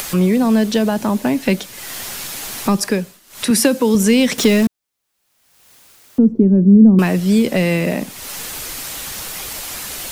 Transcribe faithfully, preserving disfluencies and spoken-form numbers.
ennuyeux dans notre job à temps plein. Fait que, en tout cas, tout ça pour dire que chose qui est revenue dans ma vie, euh,